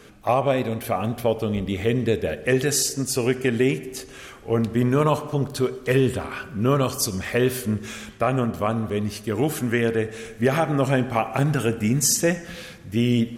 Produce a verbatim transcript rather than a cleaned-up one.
Arbeit und Verantwortung in die Hände der Ältesten zurückgelegt und bin nur noch punktuell da, nur noch zum Helfen, dann und wann, wenn ich gerufen werde. Wir haben noch ein paar andere Dienste, die